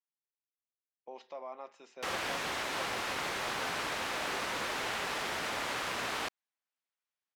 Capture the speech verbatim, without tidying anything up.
Posta banatze zerrendak ospatu zituen.